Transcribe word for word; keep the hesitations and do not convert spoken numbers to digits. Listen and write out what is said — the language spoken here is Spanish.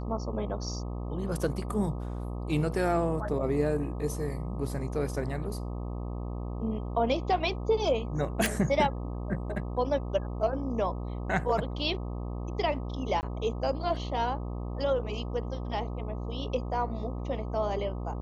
más o menos. Uy, bastantico. ¿Y no te ha dado Bueno, todavía el- ese gusanito de extrañarlos? mm, honestamente, No. sinceramente, en el fondo de mi corazón, no. Porque estoy tranquila. Estando allá, lo que me di cuenta una vez que me fui, estaba mucho en estado de alerta.